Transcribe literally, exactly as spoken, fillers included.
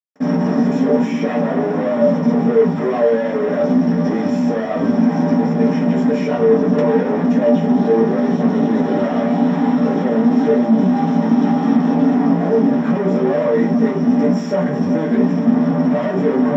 Sort of shadow uh, over a grey area is um, literally just a shadow of the grey area, which takes from zero as long as you can have. The colours of the eye, it, it's so vivid.